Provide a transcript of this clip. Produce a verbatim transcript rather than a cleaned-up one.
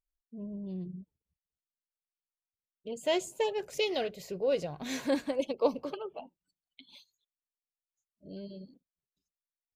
うん。優しさが癖になるってすごいじゃん。ね、ここのか。うん。